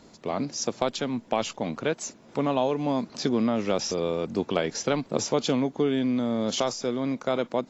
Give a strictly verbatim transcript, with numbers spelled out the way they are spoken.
plan să facem pași concreți. Până la urmă, sigur, n-aș vrea să duc la extrem, dar să facem lucruri în șase luni care poate